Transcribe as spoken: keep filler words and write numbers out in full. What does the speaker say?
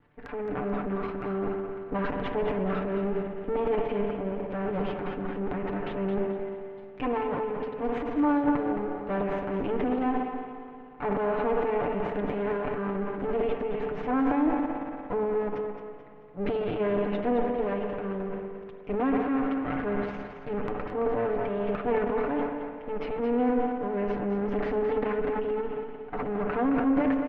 Nach, später machen, Mediatheken, da nicht aufmachen, weiterkriegen. Genau, und letztes Mal war das ein Interview, aber heute wird es eher ähm, in die Richtung Diskussion sein. Und wie ihr bestimmt vielleicht ähm, gemerkt habt, gab es im Oktober die Queer Woche in Tübingen, wo es um Sexualität ging, auch im lokalen Kontext.